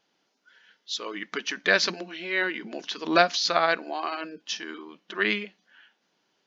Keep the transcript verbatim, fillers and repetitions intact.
So you put your decimal here, you move to the left side, one, two, three,